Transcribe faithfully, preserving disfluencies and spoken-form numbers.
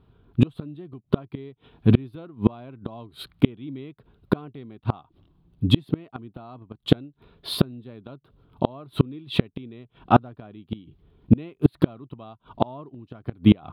جو سنجے گپتا کے reservoir dogs کے ریمیک کانٹے میں تھا، جس میں امیتابھ بچن، سنجے دت اور سنیل شیٹی نے اداکاری کی، نے اس کا رتبہ اور اونچا کر دیا۔